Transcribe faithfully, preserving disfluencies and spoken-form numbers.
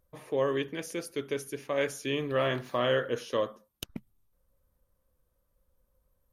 Four witnesses to testify seeing Ryan fire a shot.